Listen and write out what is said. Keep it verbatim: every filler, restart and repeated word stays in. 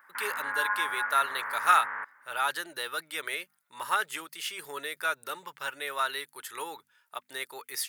के अंदर के वेताल ने कहा, राजन दैवज्ञ में महाज्योतिषी होने का दंभ भरने वाले कुछ लोग अपने को इस